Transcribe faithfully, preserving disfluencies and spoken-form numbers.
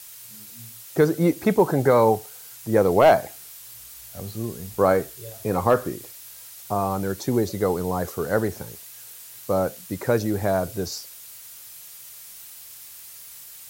Because mm-hmm. people can go the other way. Absolutely. Right? Yeah. In a heartbeat. Uh, and there are two ways to go in life for everything. But because you had this